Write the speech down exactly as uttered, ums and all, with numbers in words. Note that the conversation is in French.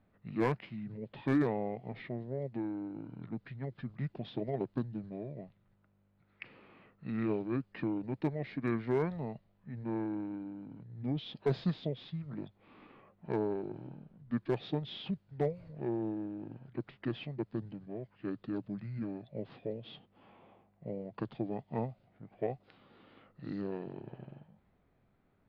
Bien qui montrait un, un changement de l'opinion publique concernant la peine de mort. Et avec, euh, notamment chez les jeunes, une, une hausse assez sensible euh, des personnes soutenant euh, l'application de la peine de mort qui a été abolie euh, en France en quatre-vingt-un, je crois. Et euh,